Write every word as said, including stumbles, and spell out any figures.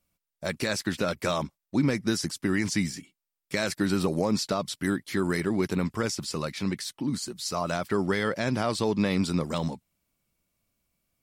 At Caskers dot com, we make this experience easy. Caskers is a one-stop spirit curator with an impressive selection of exclusive, sought-after, rare, and household names in the realm of